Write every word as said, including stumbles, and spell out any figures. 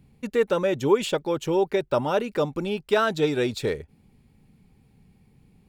રીતે તમે જોઈ શકો છો કે તમારી કંપની ક્યાં જઈ રહી છે.